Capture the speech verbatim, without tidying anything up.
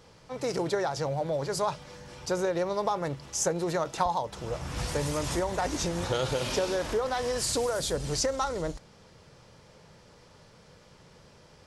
地图就雅琪红荒梦，我就说，就是联盟都帮你们神族就挑好图了，对，你们不用担心，就是不用担心输了选图，先帮你们。